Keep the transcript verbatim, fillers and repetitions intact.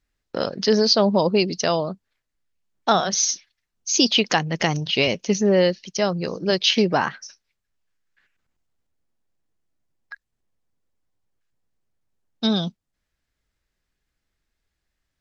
呃，就是生活会比较呃戏戏剧感的感觉，就是比较有乐趣吧。嗯